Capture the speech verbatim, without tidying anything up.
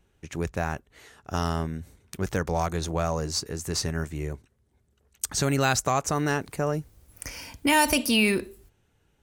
with that, um, with their blog as well as, as this interview. So any last thoughts on that, Kelly? No, I think you